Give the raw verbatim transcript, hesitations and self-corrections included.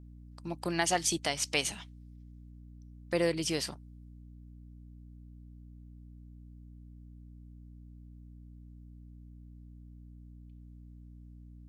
como con una salsita espesa, pero delicioso.